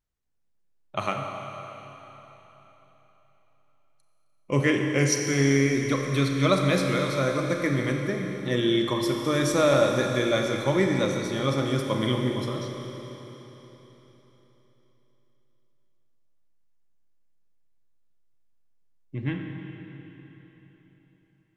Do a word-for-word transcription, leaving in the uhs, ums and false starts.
Ajá. Ok, este, yo, yo, yo las mezclo, ¿eh? O sea, de cuenta que en mi mente el concepto de esa, de, de las del Hobbit y las del Señor de los Anillos para mí es lo mismo, ¿sabes? Ujú.